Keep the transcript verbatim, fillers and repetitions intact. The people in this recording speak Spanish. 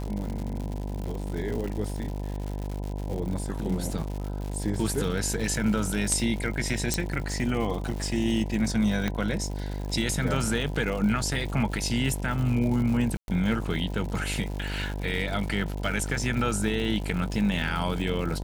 como en dos D o algo así. O no sé cómo. Justo. ¿Sí es Justo, es, es en dos D, sí, creo que sí es ese, creo que sí lo, creo que sí tienes una idea de cuál es. Sí es en claro. dos D, pero no sé, como que sí está muy, muy entretenido el jueguito, porque eh, aunque parezca así en dos D y que no tiene audio, los